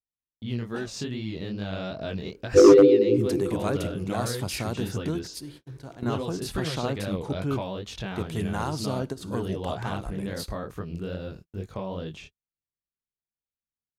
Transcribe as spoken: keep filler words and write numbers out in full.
University in uh, a, a city in England. Hinter der gewaltigen Glasfassade verbirgt sich unter einer holzverschalten Kuppel der Plenarsaal des Europaparlaments.